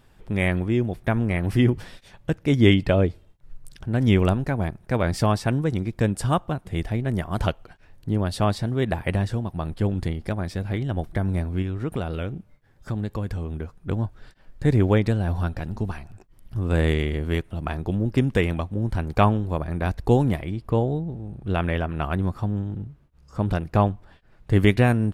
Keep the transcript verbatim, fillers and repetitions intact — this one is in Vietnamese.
ngàn view, một trăm ngàn view, ít cái gì trời. Nó nhiều lắm các bạn. Các bạn so sánh với những cái kênh top á, thì thấy nó nhỏ thật. Nhưng mà so sánh với đại đa số mặt bằng chung thì các bạn sẽ thấy là một trăm ngàn view rất là lớn. Không thể coi thường được, đúng không? Thế thì quay trở lại hoàn cảnh của bạn. Về việc là bạn cũng muốn kiếm tiền, bạn muốn thành công và bạn đã cố nhảy, cố làm này làm nọ nhưng mà không, không thành công. Thì việc ra